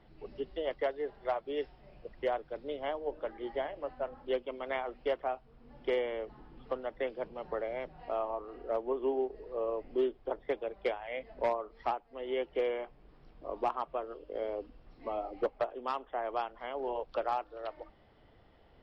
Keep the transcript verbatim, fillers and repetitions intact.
जितनी एहतियाती तदाबीर इख्तियार करनी है वो कर ली जाए। मसलन ये कि मैंने अर्ज किया था कि सुन्नतें घर में पढ़ें और वुजू भी घर से करके आए, और साथ में ये कि वहाँ पर जो इमाम साहिबान हैं वो करार